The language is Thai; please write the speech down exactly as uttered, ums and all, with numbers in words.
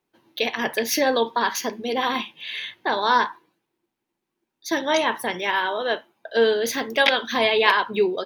แกอาจจะเชื่อลมปากฉันไม่ได้ แต่ว่า ฉันก็อยากสัญญาว่าแบบ เออ ฉันกำลังพยายามอยู่อะ